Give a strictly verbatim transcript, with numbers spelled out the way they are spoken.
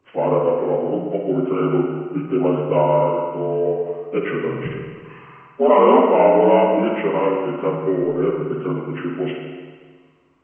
fare dato lavoro un po' come credo il tema di Taranto, eccetera, eccetera. Morale della favola, lì c'era anche il Carbone, perché credo che ci fosse